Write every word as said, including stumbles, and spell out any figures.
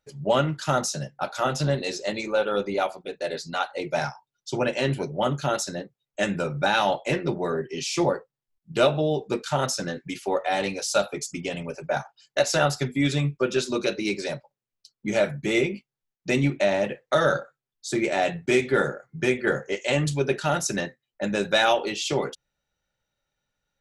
one consonant. A consonant is any letter of the alphabet that is not a vowel. So when it ends with one consonant and the vowel in the word is short, double the consonant before adding a suffix beginning with a vowel. That sounds confusing, but just look at the example. You have big, then you add er. So you add bigger, bigger. It ends with a consonant and the vowel is short.